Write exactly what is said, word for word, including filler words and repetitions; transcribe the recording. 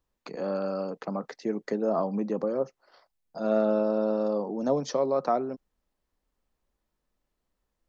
آه كماركتير وكده او ميديا باير. آه وناوي ان شاء الله اتعلم